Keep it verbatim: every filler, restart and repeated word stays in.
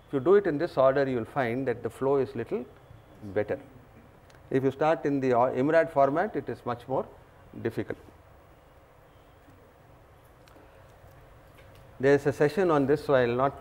If you do it in this order, you will find that the flow is little better. If you start in the IMRAD format, it is much more difficult. There is a session on this, so I will not